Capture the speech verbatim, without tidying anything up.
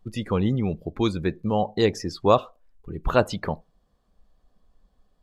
boutique en ligne où on propose vêtements et accessoires pour les pratiquants.